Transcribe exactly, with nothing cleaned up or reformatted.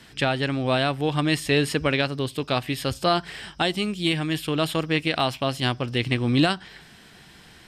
Charger मंगवाया, वो हमें सेल से पड़ गया था दोस्तों काफ़ी सस्ता। आई थिंक ये हमें सोलह सौ रुपये के आसपास यहाँ पर देखने को मिला।